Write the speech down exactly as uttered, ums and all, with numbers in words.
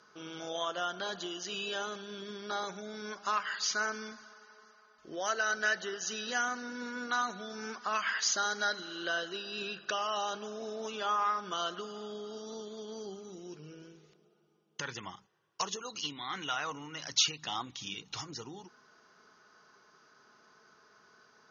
وَلَنَجْزِيَنَّهُمْ أَحْسَنَ وَلَنَجْزِيَنَّهُمْ أَحْسَنَ الَّذِي كَانُوا يَعْمَلُونَ। तर्जुमा, और जो लोग ईमान लाए और उन्होंने अच्छे काम किए तो हम जरूर